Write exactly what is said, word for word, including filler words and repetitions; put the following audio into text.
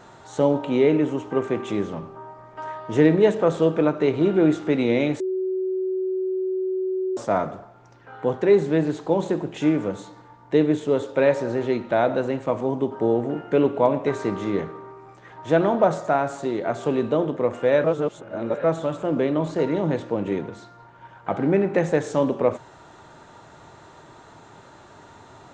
são o que eles os profetizam. Jeremias passou pela terrível experiência passado. Por três vezes consecutivas, teve suas preces rejeitadas em favor do povo pelo qual intercedia. Já não bastasse a solidão do profeta, as orações também não seriam respondidas. A primeira intercessão do profeta